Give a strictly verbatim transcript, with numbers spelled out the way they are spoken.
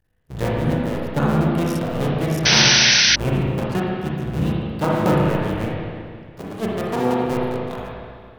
जब तरक्की के सालों के साथ मेरी बचत इतनी कम बढ़ रही है तो मुझे बेकार होता है।